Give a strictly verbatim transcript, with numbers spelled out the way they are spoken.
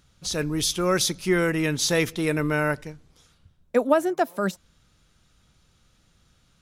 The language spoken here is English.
and restore security and safety in America. It wasn't the first